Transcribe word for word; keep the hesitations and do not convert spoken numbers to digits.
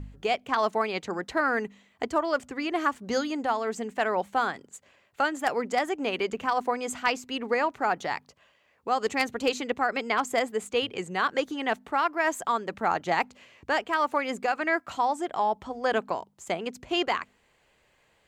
get California to return a total of three point five billion dollars in federal funds, funds that were designated to California's high-speed rail project. Well, the Transportation Department now says the state is not making enough progress on the project, but California's governor calls it all political, saying it's payback.